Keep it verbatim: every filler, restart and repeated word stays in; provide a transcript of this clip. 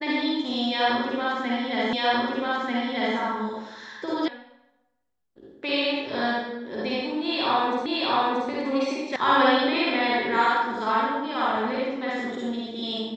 नहीं थी या उनके पास नहीं है या उनके पास नहीं है ऐसा हो, तो मुझे पे अ, देखूँगी और उसकी और उसपे थोड़ी-सी और वहीं पे मैं रात गुज़ार लूँगी और अगले दिन मैं सोचूँगी कि